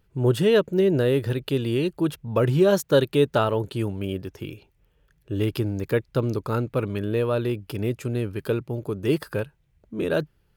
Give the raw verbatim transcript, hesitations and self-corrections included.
मुझे अपने नए घर के लिए कुछ बढ़िया स्तर के तारों की उम्मीद थी, लेकिन निकटतम दुकान पर मिलने वाले गिने चुने विकल्पों को देख कर मेरा